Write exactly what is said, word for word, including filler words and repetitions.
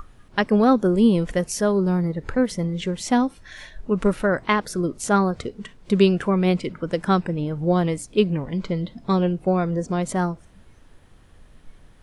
I can well believe that so learned a person as yourself would prefer absolute solitude to being tormented with the company of one as ignorant and uninformed as myself.